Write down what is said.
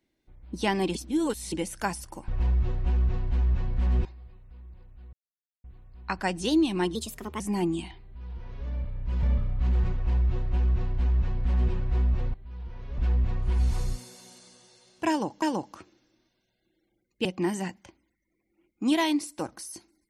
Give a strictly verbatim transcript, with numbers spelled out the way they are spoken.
Я нарисую себе сказку. Академия магического познания. Пролог. Пролог. Пять назад. Нирайн Сторкс.